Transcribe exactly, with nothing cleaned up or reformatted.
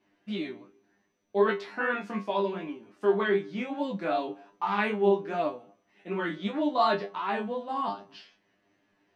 you or return from following you. For where you will go, I will go. And where you will lodge, I will lodge.